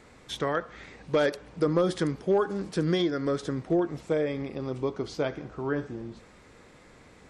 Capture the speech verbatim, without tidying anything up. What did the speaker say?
start. But the most important, to me, the most important thing in the book of Second Corinthians